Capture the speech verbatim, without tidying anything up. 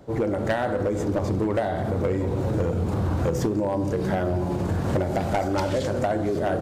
คือนักการโดยสมบัติสมบูรณ์ได้โดยส่วนนอมเป็นทางขณะการมาได้ทันตายืน